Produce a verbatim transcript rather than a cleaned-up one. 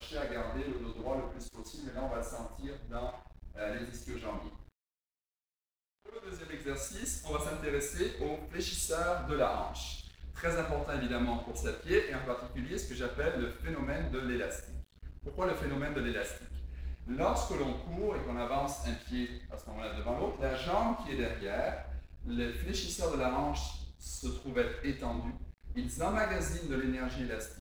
chercher à garder le dos droit le plus possible, mais là on va le sentir dans euh, les ischio-jambiers. Pour le deuxième exercice, on va s'intéresser au fléchisseur de la hanche. Très important évidemment pour course à pied, et en particulier ce que j'appelle le phénomène de l'élastique. Pourquoi le phénomène de l'élastique? Lorsque l'on court et qu'on avance un pied à ce moment-là devant l'autre, la jambe qui est derrière, le fléchisseur de la hanche se trouve être étendu. Ils emmagasinent de l'énergie élastique